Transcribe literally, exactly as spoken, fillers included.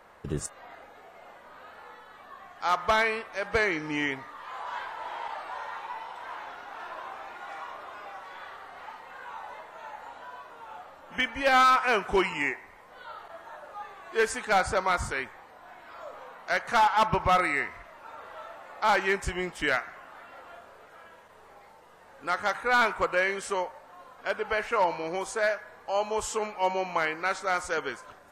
It is. Aban ebe ni. Bibia enkoye. Yesika sema say. Eka ababariye. A yentimi ntua. Na kakra nkodan so e de behwe omo ho se omo som omo man national service